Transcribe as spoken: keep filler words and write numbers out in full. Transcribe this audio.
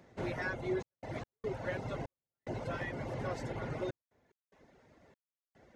We have used, we do rent them time if the customer really